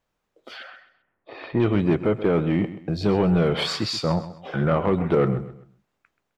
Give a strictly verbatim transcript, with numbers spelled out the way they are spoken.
six rue des Pas Perdus, zéro neuf, six cents La Roque-d'Olme